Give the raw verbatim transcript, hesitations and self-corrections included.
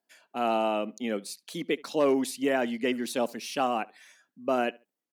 Um, you know, keep it close. Yeah, you gave yourself a shot, but